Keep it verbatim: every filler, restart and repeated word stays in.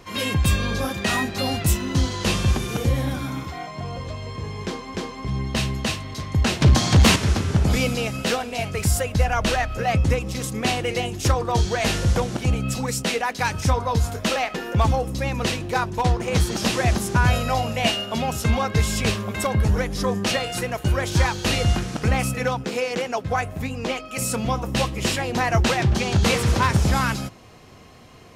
What I'm gonna do, yeah. Been there, done that, they say that I rap black, they just mad it ain't Cholo rap. Don't get it twisted, I got Cholos to clap. My whole family got bald heads and straps. I ain't on that, I'm on some other shit. I'm talking retro J's in a fresh outfit, blasted up head in a white V-neck. It's a motherfucking shame how the rap game is. I shine